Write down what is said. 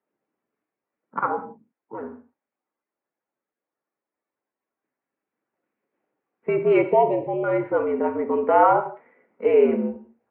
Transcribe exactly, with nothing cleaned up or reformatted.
Ah, bueno. Sí, sí, estaba pensando eso mientras me contabas. eh,